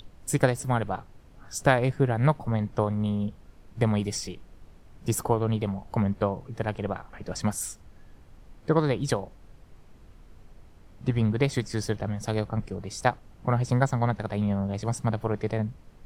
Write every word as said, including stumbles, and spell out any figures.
追加で質問あれば、スター F 欄のコメントにでもいいですし、ディスコードにでもコメントをいただければ回答します。ということで以上、リビングで集中するための作業環境でした。この配信が参考になった方、いいねをお願いします。まだフォローいただいて